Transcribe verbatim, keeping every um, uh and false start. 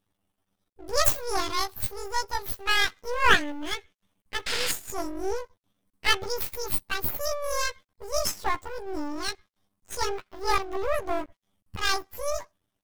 без веры в свидетельство Иоанна о крещении обрести спасение еще труднее, чем верблюду пройти